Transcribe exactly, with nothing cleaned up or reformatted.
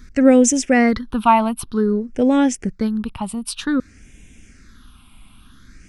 The rose is red, the violet's blue, the law's the thing because it's true.